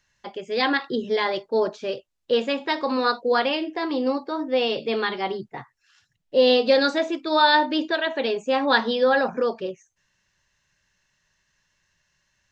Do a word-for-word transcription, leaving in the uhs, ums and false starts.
que se llama Isla de Coche. Esa está como a cuarenta minutos de, de Margarita. Eh, yo no sé si tú has visto referencias o has ido a Los Roques.